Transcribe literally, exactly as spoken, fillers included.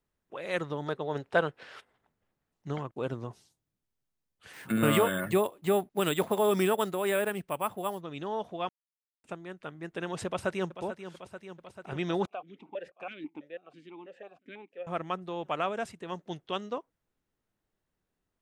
acuerdo, me comentaron. No me acuerdo. Bueno, No, yo, eh, yo, yo, bueno, yo juego dominó cuando voy a ver a mis papás, jugamos dominó, jugamos también, también tenemos ese pasatiempo. Pasatiempo, pasatiempo, pasatiempo. A mí me gusta mucho jugar Scrabble también, no sé si lo conoces el Scrabble, que vas armando palabras y te van puntuando.